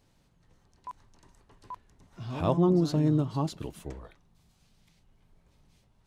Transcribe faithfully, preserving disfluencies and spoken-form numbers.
How long was I in the hospital for?